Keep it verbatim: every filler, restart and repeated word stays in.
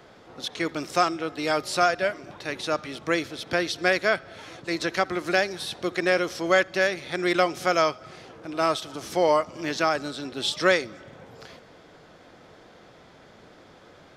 As Cuban Thunder, the outsider, takes up his briefest pacemaker, leads a couple of lengths, Bucanero Fuerte, Henry Longfellow, and last of the four is Islands in the Stream.